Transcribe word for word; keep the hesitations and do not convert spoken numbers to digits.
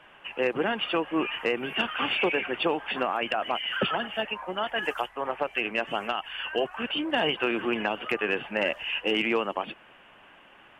えー、ブランチ調布、えー、三鷹市とですね調布市の間、まあ、たまに最近この辺りで活動なさっている皆さんが奥深大寺というふうに名付けてですね、えー、いるような場所